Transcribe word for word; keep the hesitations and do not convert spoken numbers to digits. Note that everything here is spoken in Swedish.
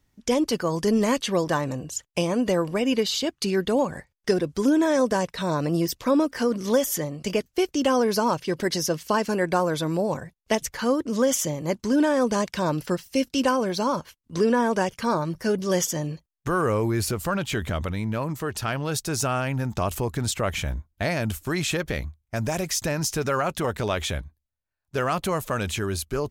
Dentigold and natural diamonds. And they're ready to ship to your door. Go to Blue Nile dot com and use promo code LISTEN to get fifty dollars off your purchase of five hundred dollars or more. That's code LISTEN at Blue Nile dot com for fifty dollars off. Blue Nile dot com, code LISTEN. Burrow is a furniture company known for timeless design and thoughtful construction, and free shipping, and that extends to their outdoor collection. Their outdoor furniture is built